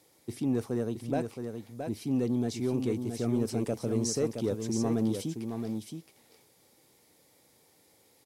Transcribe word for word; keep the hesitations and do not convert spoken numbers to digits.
Le film de Frédéric Bach, le film d'animation qui a été fait en mille neuf cent quatre-vingt-sept, qui est absolument magnifique.